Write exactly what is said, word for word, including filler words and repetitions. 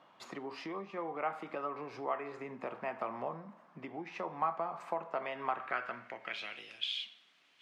La distribució geogràfica dels usuaris d'Internet al món dibuixa un mapa fortament marcat en poques àrees.